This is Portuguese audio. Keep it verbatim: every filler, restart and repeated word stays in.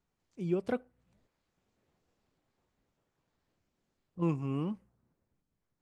E outra. Uhum.